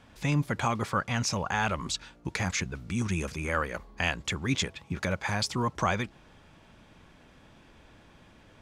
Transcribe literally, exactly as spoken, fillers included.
famed photographer Ansel Adams, who captured the beauty of the area. And to reach it, you've got to pass through a private